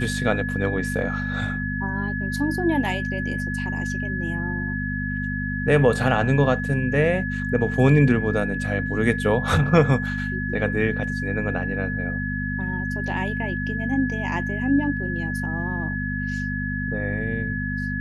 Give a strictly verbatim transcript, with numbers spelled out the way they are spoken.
시간을 보내고 있어요. 아, 그럼 청소년 아이들에 대해서 잘 아시겠네요. 네, 뭐 잘 아는 것 같은데, 근데 뭐 부모님들보다는 잘 모르겠죠. 제가 음. 늘 같이 지내는 건 아니라서요. 아, 저도 아이가 있기는 한데 아들 한 명뿐이어서 네.